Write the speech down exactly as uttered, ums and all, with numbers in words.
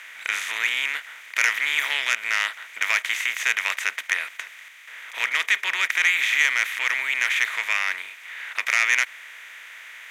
Zlín prvního ledna dva tisíce dvacet pět. Hodnoty, podle kterých žijeme, formují naše chování. A právě na